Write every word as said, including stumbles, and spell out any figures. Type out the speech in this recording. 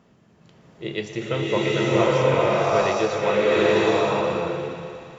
It is different from in the past, where they just want to